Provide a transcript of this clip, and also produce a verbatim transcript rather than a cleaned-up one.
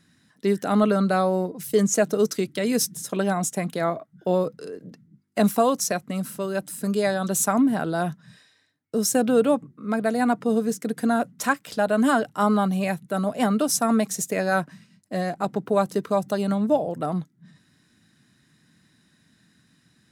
Det är ett annorlunda och fint sätt att uttrycka just tolerans, tänker jag. Och en förutsättning för ett fungerande samhälle. Hur ser du då, Magdalena, på hur vi ska kunna tackla den här annanheten och ändå samexistera, eh, apropå att vi pratar inom vården?